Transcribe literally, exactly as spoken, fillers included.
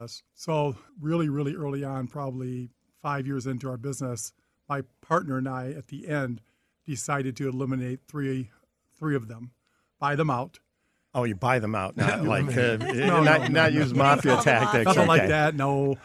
So really, really early on, probably five years into our business, my partner and I at the end decided to eliminate three three of them, buy them out. Oh, you buy them out, not like uh, no, not, no, not no, use no, mafia no, tactics. Nothing okay. like that, no.